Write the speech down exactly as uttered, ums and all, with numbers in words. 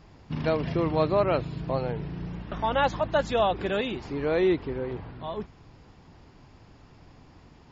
در شور بازار است خانه. خانه از خودت است یا کرایی است؟ کرایی کرایی.